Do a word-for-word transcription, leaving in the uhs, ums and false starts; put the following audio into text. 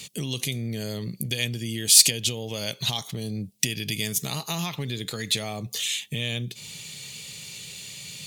looking um, the end of the year schedule that Hockman did it against. Now, Hockman did a great job, and